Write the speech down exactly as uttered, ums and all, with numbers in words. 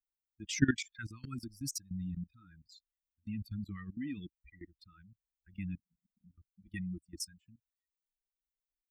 The church has always existed in the end times. The end times are a real period of time, again, beginning with the ascension.